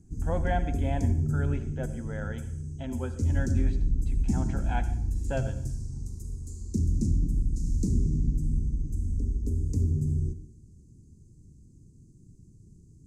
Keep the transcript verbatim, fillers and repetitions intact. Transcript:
The program began in early February and was introduced to counteract seven.